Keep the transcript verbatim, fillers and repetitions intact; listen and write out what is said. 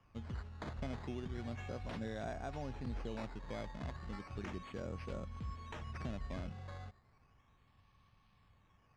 It's kind of cool to hear my stuff on there. I, I've only seen the show once or twice, and I actually think it's a pretty good show, so it's kind of fun.